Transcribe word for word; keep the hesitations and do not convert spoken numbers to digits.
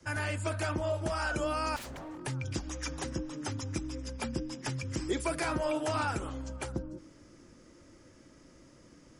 Ifakamo bwano